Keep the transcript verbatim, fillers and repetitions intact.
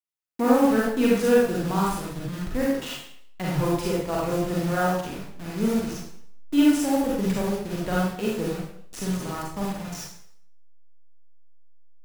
Moreover, he observed the master of the British, and hoped he had got over the neuralgia and rheumatism. He himself had been told to have done a good since the last conference.